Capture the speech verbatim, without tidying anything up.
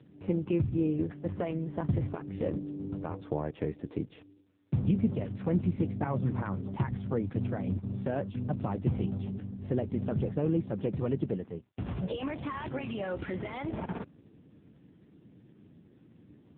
can give you the same satisfaction. That's why I chose to teach. You could get twenty-six thousand pounds tax-free for train. Search, apply to teach. Selected subjects only, subject to eligibility. Gamertag Radio presents